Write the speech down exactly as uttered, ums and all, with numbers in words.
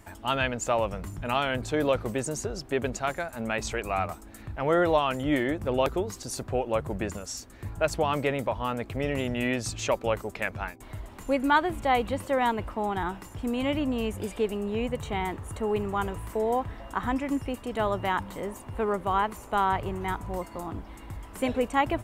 I'm Eamon Sullivan and I own two local businesses, Bibb and Tucker and May Street Larder. And we rely on you, the locals, to support local business. That's why I'm getting behind the Community News Shop Local campaign. With Mother's Day just around the corner, Community News is giving you the chance to win one of four one hundred and fifty dollar vouchers for Revive Spa in Mount Hawthorn. Simply take a